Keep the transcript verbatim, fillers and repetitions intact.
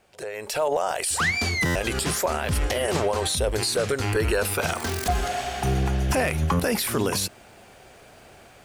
They tell lies. ninety-two point five and one oh seven point seven Big F M. Hey, thanks for listening.